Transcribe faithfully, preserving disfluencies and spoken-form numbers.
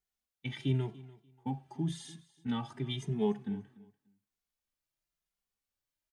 Echinococcus nachgewiesen worden.